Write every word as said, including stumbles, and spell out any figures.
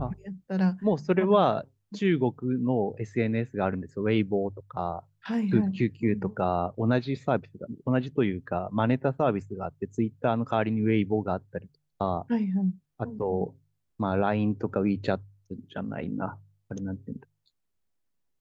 あ、やったら、もうそれは中国の エスエヌエス があるんですよ。ウェイボーとか、はいはい。キューキュー とか、同じサービスが、同じというか、真似たサービスがあって、ツイッターの代わりにウェイボーがあったりとか、はいはい。あと、まあ ライン とか WeChat じゃないな。あれなんて言うんだ。